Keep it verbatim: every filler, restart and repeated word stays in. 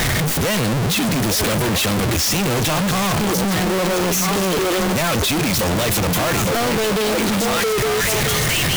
Then, Judy discovered Jungle Casino dot com. Now Judy's the life of the party. Oh, baby.